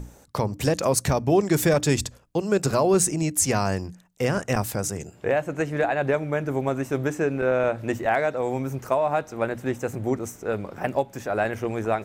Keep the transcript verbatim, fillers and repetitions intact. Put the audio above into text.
Komplett aus Carbon gefertigt und mit Rauhes Initialen R R versehen. Ja, ist tatsächlich wieder einer der Momente, wo man sich so ein bisschen, äh, nicht ärgert, aber wo man ein bisschen Trauer hat, weil natürlich das ein Boot ist, ähm, rein optisch alleine schon, muss ich sagen,